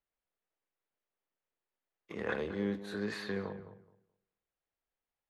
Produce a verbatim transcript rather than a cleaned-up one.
いや、憂鬱ですよ。